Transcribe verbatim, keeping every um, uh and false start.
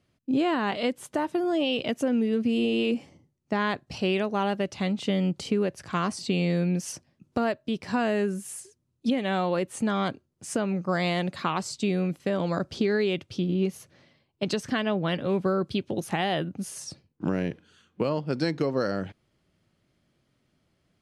Yeah, it's definitely, it's a movie that paid a lot of attention to its costumes, but because, you know, it's not some grand costume film or period piece, it just kind of went over people's heads. Right. Well, it didn't go over our